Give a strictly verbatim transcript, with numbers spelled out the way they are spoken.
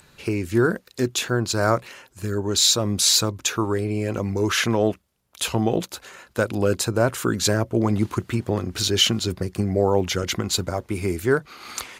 behavior. It turns out there was some subterranean emotional tumult that led to that. For example, when you put people in positions of making moral judgments about behavior,